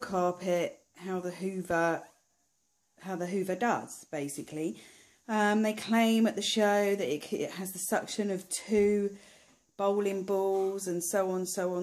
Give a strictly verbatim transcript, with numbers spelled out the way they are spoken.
carpet how the Hoover how the Hoover does, basically. Um, they claim at the show that it, it has the suction of two bowling balls and so on, so on.